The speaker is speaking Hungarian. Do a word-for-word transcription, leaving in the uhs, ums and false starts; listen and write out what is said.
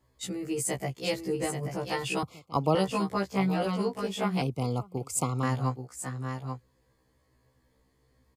s művészetek értő bemutatása a Balatonpartján nyaralók és a helyben lakók számára.